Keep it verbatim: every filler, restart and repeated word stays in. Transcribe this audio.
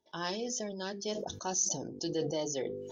Eyes are not yet accustomed to the desert.